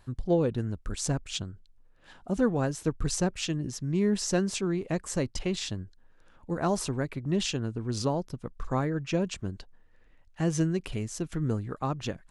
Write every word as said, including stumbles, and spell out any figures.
employed in the perception. Otherwise, the perception is mere sensory excitation, or else a recognition of the result of a prior judgment, as in the case of familiar objects.